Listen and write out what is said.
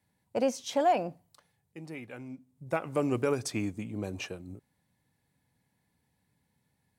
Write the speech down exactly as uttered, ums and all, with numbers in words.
It is chilling. Indeed, and that vulnerability that you mentioned,